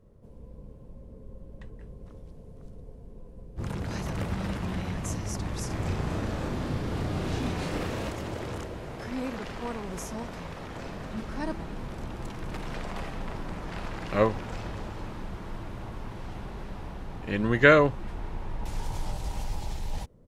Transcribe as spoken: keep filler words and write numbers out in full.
Portal of the Soul King. Incredible. Oh. In we go.